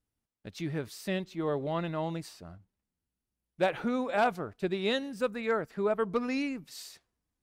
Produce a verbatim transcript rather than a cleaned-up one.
that you have sent your one and only Son, that whoever, to the ends of the earth, whoever believes